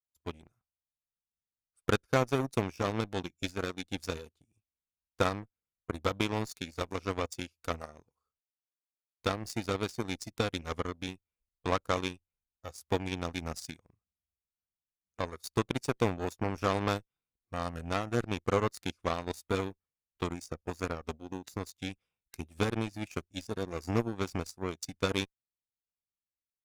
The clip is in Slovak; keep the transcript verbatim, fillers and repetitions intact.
Hospodina. V predchádzajúcom žalme boli Izraeliti v zajatí. Tam, pri babylonských zavlažovacích kanáloch. Tam si zavesili citári na vrby, plakali a spomínali na Sion. Ale v stotridsiatom ôsmom žalme máme nádherný prorocký chválospev, ktorý sa pozerá do budúcnosti, keď verný zvyšok Izraela znovu vezme svoje citary